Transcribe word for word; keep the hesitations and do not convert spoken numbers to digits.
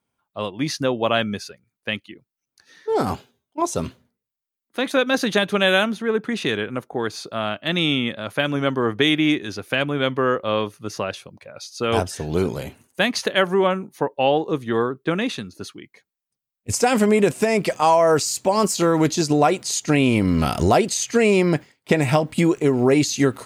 I'll at least know what I'm missing. Thank you. Oh, awesome. Thanks for that message, Antoinette Adams. Really appreciate it. And of course, uh, any uh, family member of Beatty is a family member of the Slash Filmcast. So absolutely. Thanks to everyone for all of your donations this week. It's time for me to thank our sponsor, which is Lightstream. Lightstream can help you erase your